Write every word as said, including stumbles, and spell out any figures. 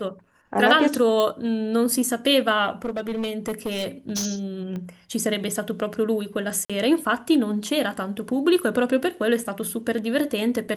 A Tra me piace. l'altro, mh, non si sapeva probabilmente che mh, ci sarebbe stato proprio lui quella sera, infatti non c'era tanto pubblico e proprio per quello è stato super divertente